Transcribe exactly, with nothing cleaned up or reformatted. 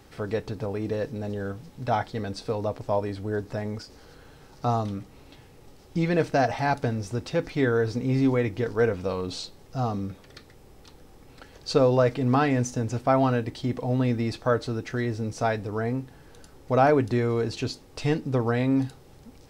forget to delete it, and then your document's filled up with all these weird things. Um, even if that happens, the tip here is an easy way to get rid of those. Um, so like in my instance, if I wanted to keep only these parts of the trees inside the ring, what I would do is just tint the ring